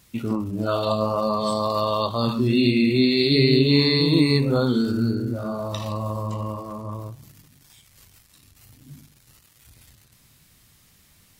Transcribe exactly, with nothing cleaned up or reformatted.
Ya Habiballah.